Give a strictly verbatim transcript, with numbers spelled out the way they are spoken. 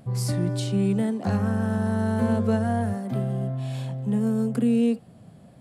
suci nan abadi negeri